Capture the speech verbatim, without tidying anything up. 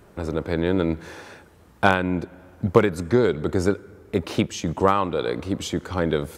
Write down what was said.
as an opinion, and and but it's good because it it keeps you grounded. It keeps you kind of